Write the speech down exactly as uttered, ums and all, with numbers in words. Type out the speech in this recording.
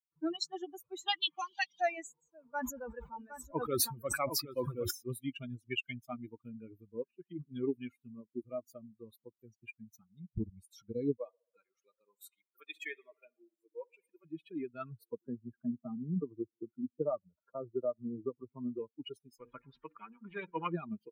No myślę, że bezpośredni kontakt to jest bardzo dobry pomysł. Okres wakacji, okres rozliczeń z mieszkańcami w okręgach wyborczych i również w tym roku wracam do spotkań z mieszkańcami. Burmistrz Grajewa, Dariusz Latarowski. dwadzieścia jeden okręgów wyborczych i dwadzieścia jeden spotkań z mieszkańcami, do oczywiście radnych. Każdy radny jest zaproszony do uczestnictwa w takim spotkaniu, gdzie omawiamy, co